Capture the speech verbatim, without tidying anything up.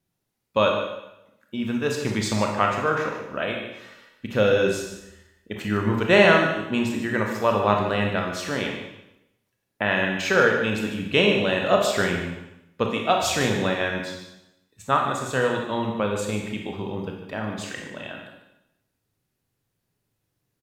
But even this can be somewhat controversial, right? Because if you remove a dam, it means that you're going to flood a lot of land downstream. And sure, it means that you gain land upstream, but the upstream land is not necessarily owned by the same people who own the downstream land.